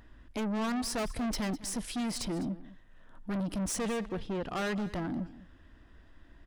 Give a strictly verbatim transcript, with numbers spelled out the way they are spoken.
A warm self-contempt suffused him when he considered what he had already done.